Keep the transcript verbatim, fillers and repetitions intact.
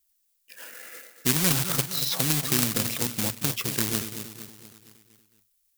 Эргээд харахад сумын төвийн барилгууд модны чөлөөгөөр